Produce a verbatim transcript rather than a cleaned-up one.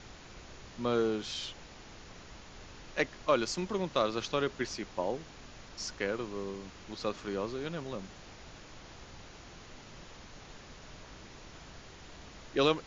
Mas... É que, olha, se me perguntares a história principal, sequer, do Velocidade Furiosa, eu nem me lembro. Eu lembro,